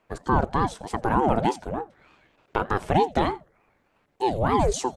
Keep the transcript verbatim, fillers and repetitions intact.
Las tortas, o sea, para un mordisco, ¿no? Papa frita, igual en su